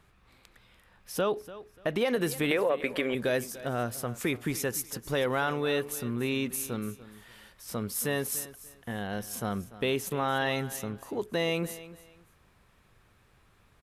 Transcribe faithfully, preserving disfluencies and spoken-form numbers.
So, at the end of this video, I'll be giving you guys uh, some free presets to play around with, some leads, some some synths, uh, some bass line, some cool things.